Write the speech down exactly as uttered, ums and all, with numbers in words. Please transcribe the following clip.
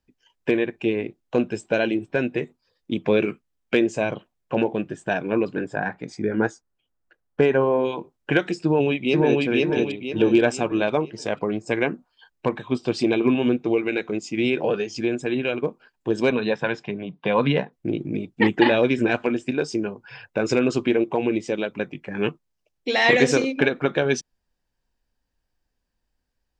tener que contestar al instante y poder pensar cómo contestar, ¿no? Los mensajes y demás. Pero creo que estuvo muy bien el hecho de que le hubieras hablado, aunque sea por Instagram, porque justo si en algún momento vuelven a coincidir o deciden salir o algo, pues bueno, ya sabes que ni te odia, ni, ni, ni tú la odies, nada por el estilo, sino tan solo no supieron cómo iniciar la plática, ¿no? Porque Claro, eso sí. creo, creo que a veces